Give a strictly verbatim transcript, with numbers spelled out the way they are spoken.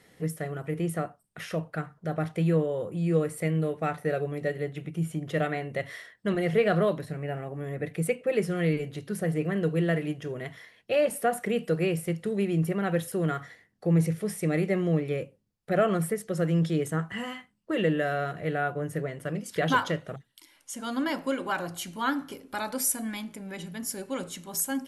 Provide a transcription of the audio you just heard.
Questa è una pretesa sciocca da parte io, io essendo parte della comunità L G B T, sinceramente, non me ne frega proprio se non mi danno la comunione, perché se quelle sono le leggi e tu stai seguendo quella religione e sta scritto che se tu vivi insieme a una persona come se fossi marito e moglie, però non sei sposato in chiesa, eh, quella è la, è la conseguenza. Mi dispiace, Ma accettala. secondo me quello, guarda, ci può anche, paradossalmente invece penso che quello ci possa anche